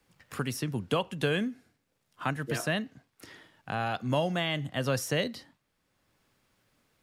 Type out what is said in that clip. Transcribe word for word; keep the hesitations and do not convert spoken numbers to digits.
Pretty simple. Doctor Doom, one hundred percent. Yep. Uh, Mole Man, as I said,